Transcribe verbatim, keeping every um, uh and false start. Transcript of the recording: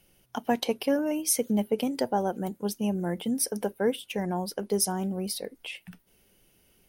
A particularly significant development was the emergence of the first journals of design research.